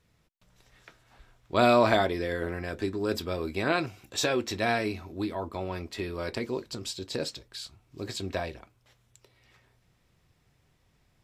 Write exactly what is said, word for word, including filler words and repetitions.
Well, howdy there, Internet people. It's Bo again. So today we are going to uh, take a look at some statistics, look at some data.